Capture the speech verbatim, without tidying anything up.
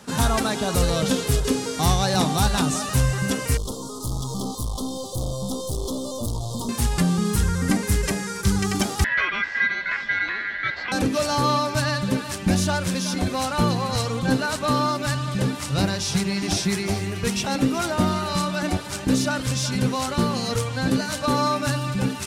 خرامک داداش آقایان و نصر گلامن به شرق شیوارارون لبامن ور شیرین شیرین بکن گلامن به شرق شیوارارون لبامن